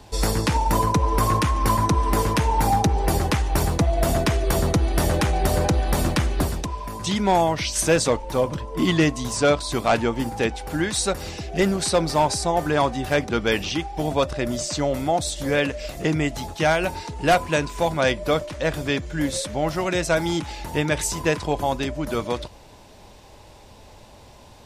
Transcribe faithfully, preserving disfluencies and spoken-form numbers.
Dimanche seize octobre, il est dix heures sur Radio Vintage Plus et nous sommes ensemble et en direct de Belgique pour votre émission mensuelle et médicale, La Pleine Forme avec Doc Hervé Plus. Bonjour les amis et merci d'être au rendez-vous de votre